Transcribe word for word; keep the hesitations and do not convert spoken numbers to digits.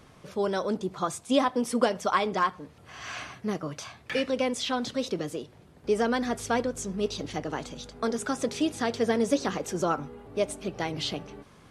Und die Post. Sie hatten Zugang zu allen Daten. Na gut. Übrigens, Sean spricht über Sie. Dieser Mann hat zwei Dutzend Mädchen vergewaltigt. Und es kostet viel Zeit, für seine Sicherheit zu sorgen. Jetzt kriegt er ein Geschenk.